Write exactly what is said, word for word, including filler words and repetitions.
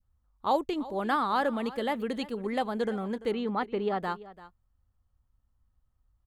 Outing போனா ஆறு மணிக்கெல்லாம் விடுதிக்கு உள்ள வந்துடணும்னு தெரியுமா தெரியாதா?